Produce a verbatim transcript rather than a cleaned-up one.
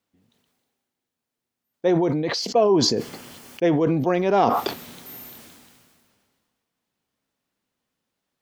They wouldn't expose it. They wouldn't bring it up.